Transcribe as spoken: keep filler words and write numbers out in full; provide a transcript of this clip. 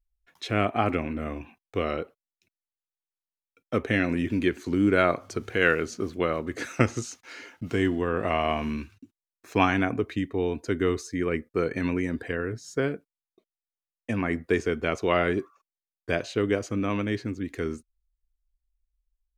Child, I don't know, but apparently you can get flued out to Paris as well because they were um, flying out the people to go see like the Emily in Paris set. And like they said, that's why that show got some nominations because